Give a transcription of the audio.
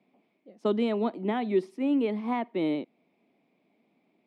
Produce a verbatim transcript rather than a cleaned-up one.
Yeah. So then one, now you're seeing it happen